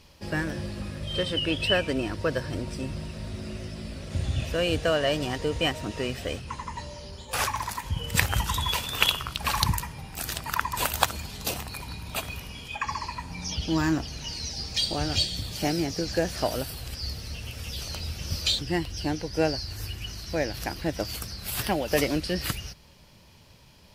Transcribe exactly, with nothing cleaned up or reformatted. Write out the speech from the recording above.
酸了，这是被车子碾过的痕迹，所以到来年都变成堆肥。完了，完了，前面都割草了，你看全部割了，坏了，赶快走，看我的良知。